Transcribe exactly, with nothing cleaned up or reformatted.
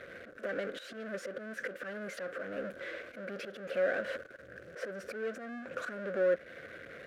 That meant she and her siblings could finally stop running and be taken care of. So the three of them climbed aboard